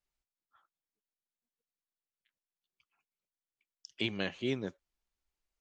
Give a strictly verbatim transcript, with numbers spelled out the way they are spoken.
Imagínate.